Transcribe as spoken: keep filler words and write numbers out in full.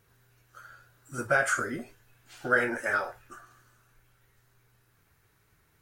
The battery ran out.